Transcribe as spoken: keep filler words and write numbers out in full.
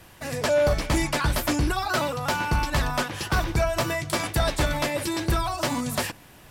He got to know